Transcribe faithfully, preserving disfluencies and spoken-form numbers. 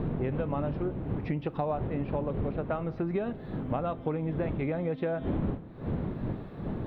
Endi mana shu uchinchi qavatni inshaalloh ko'rsatamiz sizga. Mana qo'lingizdan kelgangacha